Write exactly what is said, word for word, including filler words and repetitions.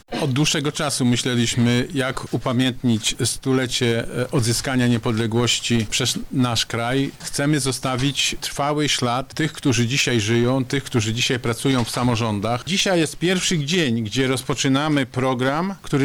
Od dłuższego czasu myśleliśmy, jak upamiętnić stulecie odzyskania niepodległości przez nasz kraj. Chcemy zostawić trwały ślad tych, którzy dzisiaj żyją, tych, którzy dzisiaj pracują w samorządach. Dzisiaj jest pierwszy dzień, gdzie rozpoczynamy program, który